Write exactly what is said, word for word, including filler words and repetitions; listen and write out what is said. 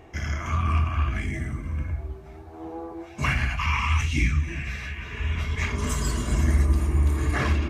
Where are you? Where are you?